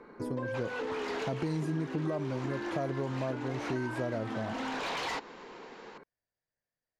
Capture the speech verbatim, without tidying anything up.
Sonuçta ha benzinli kullanmayın, yok karbon marbon şeyi zarar falan.